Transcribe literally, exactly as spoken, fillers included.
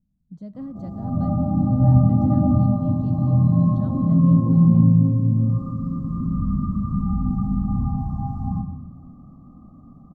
जगह जगह पर कूड़ा कचरा फेंकने के लिए ड्रम लगे हुए हैं।